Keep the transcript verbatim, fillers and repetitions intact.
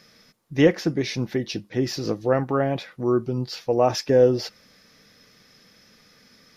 The exhibition featured pieces of Rembrandt, Rubens, Velasquez.